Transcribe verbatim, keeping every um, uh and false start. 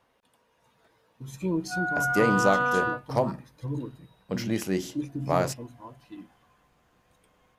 Als der ihm sagte: „Komm“, und schließlich war es